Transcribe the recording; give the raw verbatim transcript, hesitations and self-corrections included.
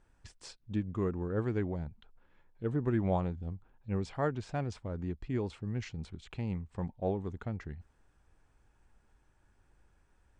did good wherever they went. Everybody wanted them, and it was hard to satisfy the appeals for missions which came from all over the country.